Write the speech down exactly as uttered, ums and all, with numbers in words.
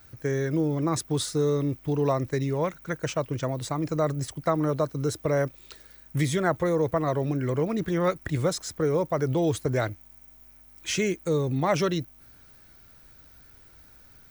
De, nu, n-am spus în turul anterior, cred că și atunci am adus aminte, dar discutam noi odată despre viziunea pro-europeană a românilor. Românii prive, privesc spre Europa de două sute de ani. Și uh, majorit